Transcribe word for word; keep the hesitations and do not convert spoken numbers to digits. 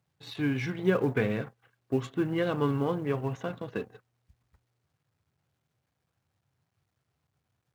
Monsieur Julien Aubert, pour soutenir l'amendement numéro cinq cent sept.